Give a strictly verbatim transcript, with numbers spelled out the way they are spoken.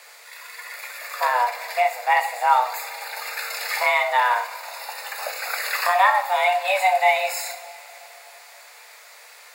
Uh, get the best results. And uh, another thing, using these